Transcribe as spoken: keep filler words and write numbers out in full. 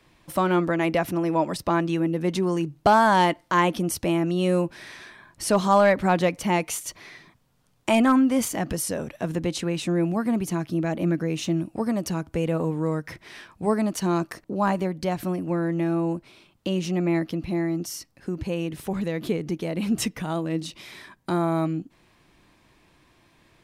phone number, and I definitely won't respond to you individually, but I can spam you. So holler at Project Text. And on this episode of The Bitchuation Room, we're going to be talking about immigration. We're going to talk Beto O'Rourke. We're going to talk why there definitely were no Asian American parents who paid for their kid to get into college. Um,